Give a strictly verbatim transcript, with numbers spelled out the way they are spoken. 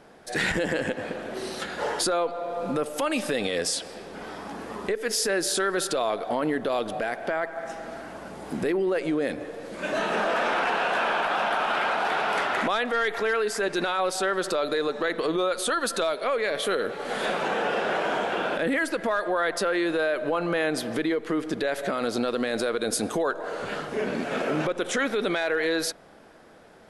So the funny thing is, if it says service dog on your dog's backpack, they will let you in. Mine very clearly said denial of service dog. They looked right, oh, service dog, oh yeah, sure. And here's the part where I tell you that one man's video proof to DEF CON is another man's evidence in court. But the truth of the matter is,